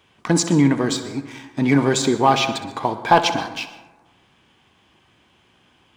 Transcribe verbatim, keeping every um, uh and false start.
Princeton University and University of Washington called Patch Match.